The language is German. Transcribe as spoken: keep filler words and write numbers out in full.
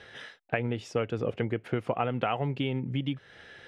Eigentlich sollte es auf dem Gipfel vor allem darum gehen, wie die